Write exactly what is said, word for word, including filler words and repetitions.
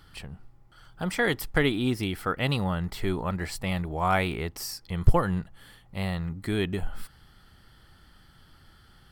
I'm sure it's pretty easy for anyone to understand why it's important and good